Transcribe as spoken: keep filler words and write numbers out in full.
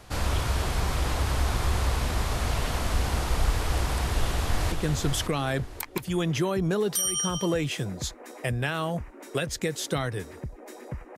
Like and subscribe if you enjoy military compilations. And now, let's get started.